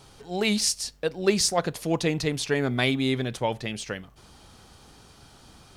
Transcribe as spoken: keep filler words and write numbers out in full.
At least, at least like a fourteen team streamer, maybe even a twelve team streamer.